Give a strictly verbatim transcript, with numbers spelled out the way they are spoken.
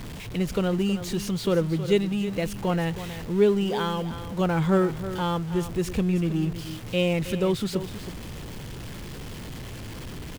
and it's going to lead to some sort of rigidity that's going to really um, going to hurt um, this this community. And for those who support